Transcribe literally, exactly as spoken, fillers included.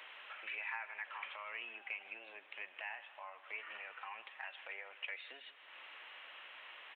If you have an account already, you can use it with that or create a new account as per your choices.